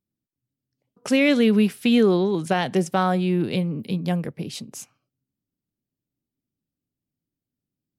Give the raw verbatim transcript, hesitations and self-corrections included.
Clearly, we feel that there's value in, in younger patients.